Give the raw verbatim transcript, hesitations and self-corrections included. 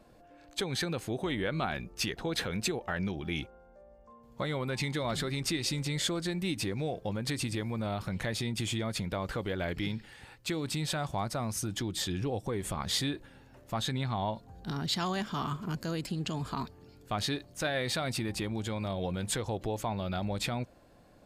众生的福慧圆满、解脱成就而努力。欢迎我们的听众啊，收听《戒心经说真谛》节目。我们这期节目呢，很开心继续邀请到特别来宾，旧金山华藏寺住持若慧法师。法师你好。呃，小伟好啊，各位听众好。法师，在上一期的节目中呢，我们最后播放了南无腔。